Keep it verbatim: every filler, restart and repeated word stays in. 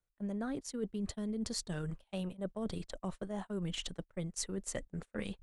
and the knights who had been turned into stone came in a body to offer their homage to the prince who had set them free.